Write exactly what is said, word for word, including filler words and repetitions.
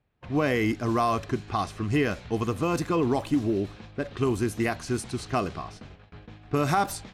way a route could pass from here over the vertical rocky wall that closes the access to Scarlet Pass. Perhaps